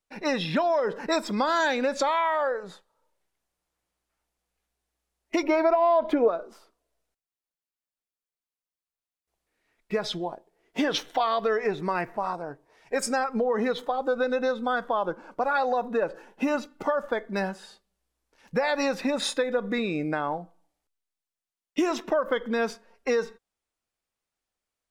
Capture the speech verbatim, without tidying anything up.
is yours. It's mine. It's ours. He gave it all to us. Guess what? His Father is my Father. It's not more His Father than it is my Father. But I love this. His perfectness, that is His state of being now. His perfectness is